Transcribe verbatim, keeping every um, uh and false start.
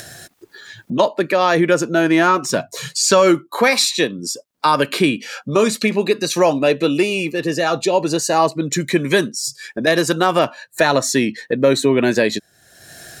Not the guy who doesn't know the answer. So questions are the key. Most people get this wrong. They believe it is our job as a salesman to convince. And that is another fallacy in most organizations.